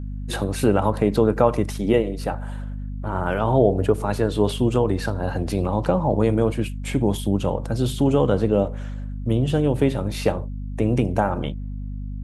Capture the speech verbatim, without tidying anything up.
城市，然后可以坐个高铁体验一下啊。然后我们就发现说苏州离上海很近，然后刚好我也没有去去过苏州，但是苏州的这个名声又非常响，鼎鼎大名。